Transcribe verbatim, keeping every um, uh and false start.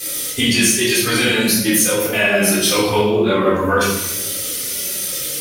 he just it just presented itself as a chokehold or a reverse.